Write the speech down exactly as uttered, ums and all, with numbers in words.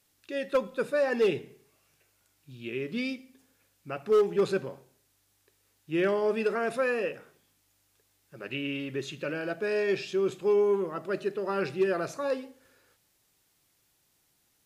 Qu'est-ce que tu fais, Annie? Il a dit, ma pauvre, je sais pas. Il a envie de rien faire. Elle m'a dit, ben si t'allais à la pêche, si on se trouve, après cet orage d'hier, la seraille.